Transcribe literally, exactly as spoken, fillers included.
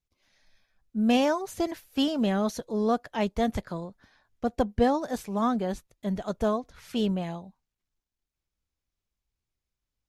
Males and females look identical, but the bill is longest in the adult female.